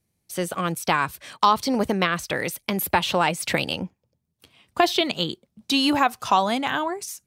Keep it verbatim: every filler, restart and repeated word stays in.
on staff, often with a master's and specialized training. Question eight. Do you have call-in hours?